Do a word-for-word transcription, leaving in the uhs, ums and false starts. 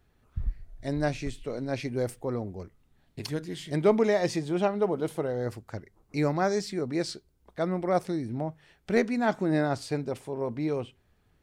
να έχει το εύκολο γκολ. Εν τω που λέει, συζητούσαμε το πολλές φορές, Φουκάρη. Οι ομάδες οι οποίες κάνουν προαθλητισμό πρέπει να έχουν ένα center for ο οποίος